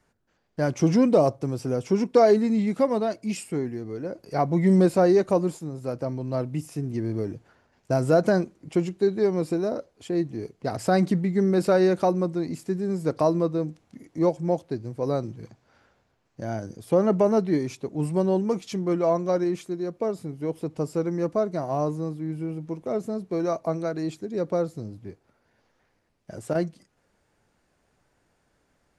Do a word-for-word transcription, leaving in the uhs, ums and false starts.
Ya çocuğun da attı mesela. Çocuk daha elini yıkamadan iş söylüyor böyle. Ya bugün mesaiye kalırsınız zaten bunlar bitsin gibi böyle. Ya zaten çocuk da diyor mesela şey diyor. Ya sanki bir gün mesaiye kalmadı istediğinizde kalmadım yok mok dedim falan diyor. Yani sonra bana diyor işte uzman olmak için böyle angarya işleri yaparsınız. Yoksa tasarım yaparken ağzınızı yüzünüzü burkarsanız böyle angarya işleri yaparsınız diyor. Ya sanki